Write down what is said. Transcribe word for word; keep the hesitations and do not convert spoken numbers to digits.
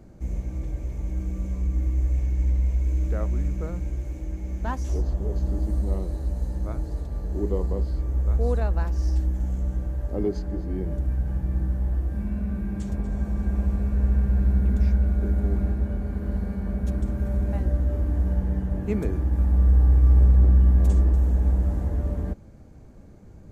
Darüber. Was? Das erste Signal. Was? Oder was? was? Oder was? Alles gesehen. Im Spiegel wohnen. Himmel.